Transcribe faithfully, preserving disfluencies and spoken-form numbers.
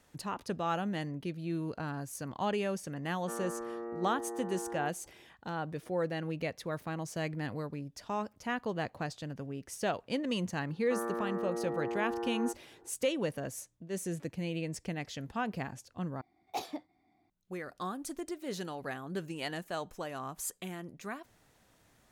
top to bottom and give you uh, some audio, some analysis, lots to discuss uh, before then we get to our final segment where we talk, tackle that question of the week. So in the meantime, here's the fine folks over at DraftKings. Stay with us. This is the Canadians Connection podcast on Rock. We're on to the divisional round of the N F L playoffs, and draft.